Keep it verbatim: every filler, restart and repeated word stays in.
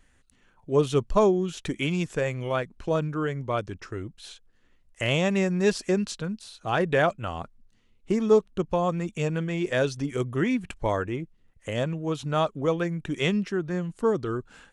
was opposed to anything like plundering by the troops, and in this instance, I doubt not, he looked upon the enemy as the aggrieved party, and was not willing to injure them further